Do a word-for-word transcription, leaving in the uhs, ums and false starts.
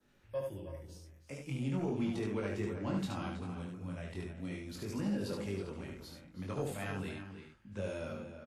buffalo wings. And, and you know what we did, what I did one time when when, when I did wings, because Lynn is okay with the wings. I mean, the whole family, the